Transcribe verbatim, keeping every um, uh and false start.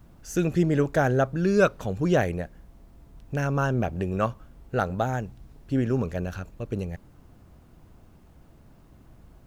ซึ่งพี่ไม่รู้การรับเลือกของผู้ใหญ่เนี่ยหน้าม่านแบบหนึ่งเนาะหลังบ้านพี่ไม่รู้เหมือนกันนะครับว่าเป็นยังไง